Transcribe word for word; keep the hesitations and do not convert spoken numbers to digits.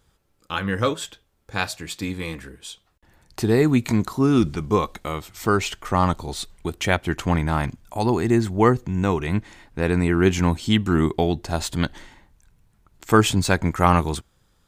I'm your host, Pastor Steve Andrews. Today we conclude the book of First Chronicles with chapter twenty-nine, although it is worth noting that in the original Hebrew Old Testament, First and Second Chronicles